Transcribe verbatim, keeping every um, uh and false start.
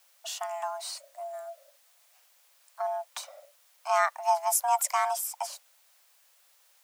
schon los, genau. Und ja, wir wissen jetzt gar nicht, ich